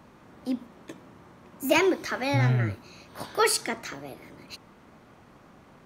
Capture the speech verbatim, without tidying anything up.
い全部食べられない、うん、ここしか食べられない。